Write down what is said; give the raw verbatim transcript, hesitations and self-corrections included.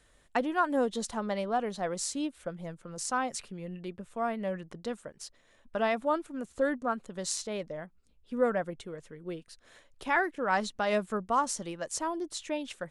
I do not know just how many letters I received from him from the science community before I noted the difference, but I have one from the third month of his stay there, he wrote every two or three weeks, characterized by a verbosity that sounded strange for